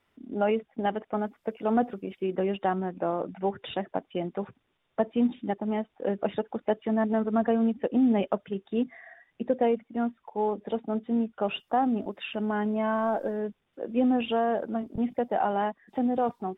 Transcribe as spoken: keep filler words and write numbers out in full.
no jest nawet ponad sto kilometrów, jeśli dojeżdżamy do dwóch, trzech pacjentów. Pacjenci natomiast w ośrodku stacjonarnym wymagają nieco innej opieki i tutaj w związku z rosnącymi kosztami utrzymania wiemy, że no niestety, ale ceny rosną.